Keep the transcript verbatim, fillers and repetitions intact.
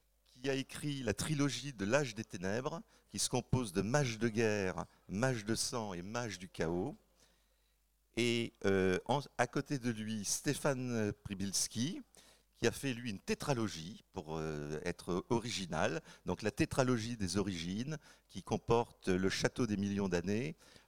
qui a écrit la trilogie de l'Âge des Ténèbres, qui se compose de Mage de guerre, Mage de sang et Mage du chaos. Et euh, en, à côté de lui, Stéphane Przybylski, qui a fait, lui, une tétralogie, pour euh, être original. Donc la tétralogie des origines, qui comporte Le Château des millions d'années,